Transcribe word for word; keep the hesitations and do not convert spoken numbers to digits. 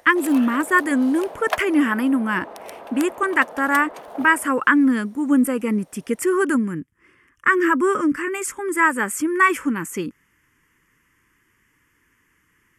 आंजों मा जादों नों फोथायनो हानाय नङा! बे कन्डाक्टरा बासआव आंनो गुबुन जायगानि टिकेटसो होदोंमोन, आंहाबो ओंखारनाय सम जाजासिम नायस'नासै!